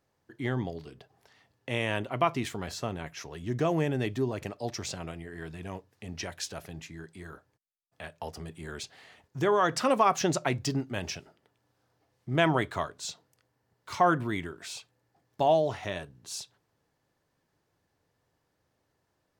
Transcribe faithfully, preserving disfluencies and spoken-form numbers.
ear molded. And I bought these for my son, actually. You go in and they do like an ultrasound on your ear. They don't inject stuff into your ear at Ultimate Ears. There are a ton of options I didn't mention. Memory cards, card readers, ball heads,